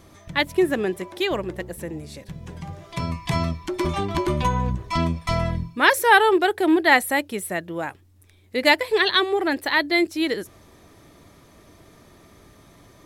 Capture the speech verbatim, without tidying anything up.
a cikin zamantakewar mu ta ƙasar Nijar. Masu sauran barkan mu da sake saduwa. Rigakafin al'amuran ta'addanci da